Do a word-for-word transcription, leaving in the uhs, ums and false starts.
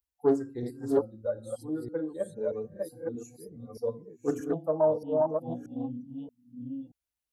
coisa que é responsabilidade sua, eu falei, é dela, né? Isso é diferente. Vou te contar uma, uma, uma,